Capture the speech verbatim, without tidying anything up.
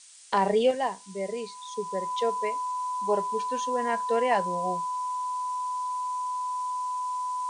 Arriola, berriz Supertxope, gorpuztu zuen aktorea dugu.